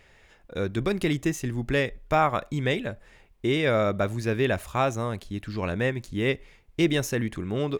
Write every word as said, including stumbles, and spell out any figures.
euh, de bonne qualité s'il vous plaît par email. Et euh, bah, vous avez la phrase hein, qui est toujours la même, qui est « Eh bien salut tout le monde,